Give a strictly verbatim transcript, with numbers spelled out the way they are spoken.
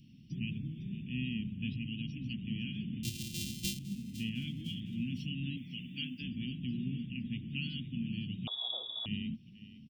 y desarrollar sus actividades. De agua, una zona importante del río Tibú afectada con el hidrocarburo.